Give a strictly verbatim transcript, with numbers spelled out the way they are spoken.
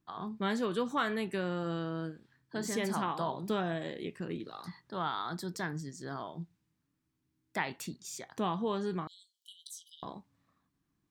啊，没关系，我就换那个鹤仙草冻，对，也可以啦。对啊，就暂时之后代替一下。对啊，或者是马哦，